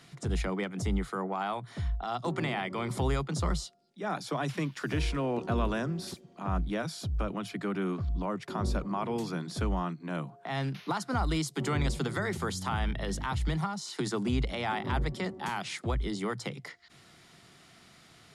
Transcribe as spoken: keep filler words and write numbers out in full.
to the show. We haven't seen you for a while. Uh, OpenAI, going fully open source? Yeah, so I think traditional L L Ms, um, yes, but once we go to large concept models and so on, no. And last but not least, but joining us for the very first time is Ash Minhas, who's a lead A I advocate. Ash, what is your take?